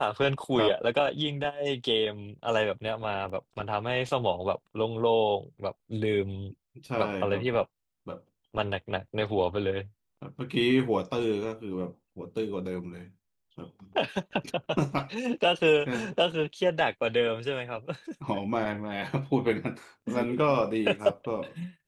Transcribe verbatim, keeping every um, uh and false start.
หาเพื่อนคุครับยอ่ะแล้วก็ยิ่งได้เกมอะไรแบบเนี้ยมาแบบมันทำให้สมองแบบโล่งๆแบบลืมใช่แบบอะครับไรที่แบบแบบมันหนักๆในหัวไปเลย เมื่อกี้หัวตื้อก็คือแบบหัวตื้อกว่าเดิมเลยครับ ก็คือ ก็คือเครียดหนักกว่าเดิมใช่ไหมครับ หอมมากมาพูดเป็นนั้นนั้นก็ดีครับก็